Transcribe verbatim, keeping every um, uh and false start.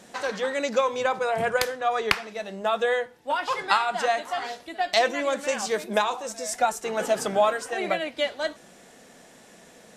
You're gonna go meet up with our head writer Noah. You're gonna get another Wash your mouth object. Get that, get that Everyone thinks mouth. your mouth is disgusting. Let's have some water standing by. You're gonna get lead